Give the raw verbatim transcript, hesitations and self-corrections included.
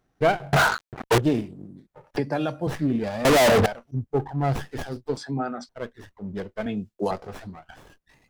Oye, ¿qué tal la posibilidad de alargar un poco más esas dos semanas para que se conviertan en cuatro semanas?